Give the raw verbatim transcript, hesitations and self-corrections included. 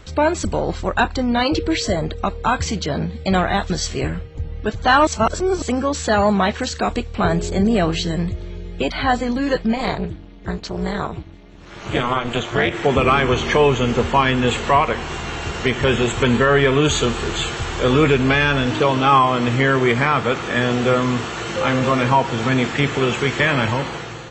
responsible for up to ninety percent of oxygen in our atmosphere. With thousands of single-cell microscopic plants in the ocean, it has eluded man until now. You know, I'm just grateful that I was chosen to find this product, because it's been very elusive. It's eluded man until now, and here we have it, and um, I'm going to help as many people as we can, I hope.